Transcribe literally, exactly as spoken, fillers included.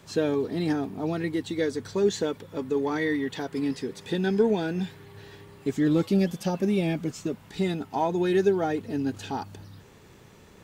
So anyhow, I wanted to get you guys a close-up of the wire you're tapping into. It's pin number one. If you're looking at the top of the amp, it's the pin all the way to the right and the top.